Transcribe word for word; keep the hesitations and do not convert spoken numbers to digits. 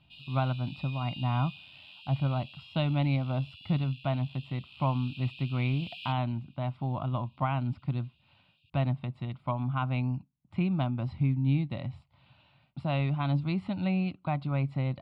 relevant to right now. I feel like so many of us could have benefited from this degree, and therefore a lot of brands could have benefited from having team members who knew this. So Hannah's recently graduated